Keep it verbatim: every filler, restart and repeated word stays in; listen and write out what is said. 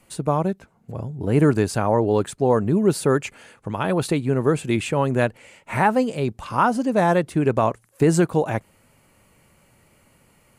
about it? Well, later this hour, we'll explore new research from Iowa State University showing that having a positive attitude about physical activity